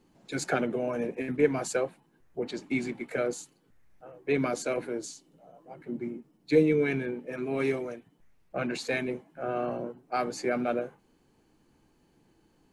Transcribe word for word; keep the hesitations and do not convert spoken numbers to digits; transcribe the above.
just kind of going and, and being myself, which is easy because uh, being myself is, uh, I can be genuine and, and loyal and understanding. Um, obviously, I'm not a